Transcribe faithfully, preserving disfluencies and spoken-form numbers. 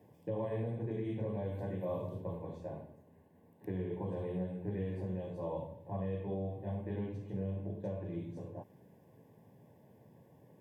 영화에는 그들이 들어갈 자리가 없었던 것이다. 그 고장에는 들에 설면서 밤에도 양떼를 지키는 목자들이 있었다.